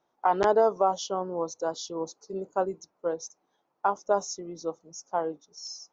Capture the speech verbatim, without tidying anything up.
Another version was that she was clinically depressed after a series of miscarriages.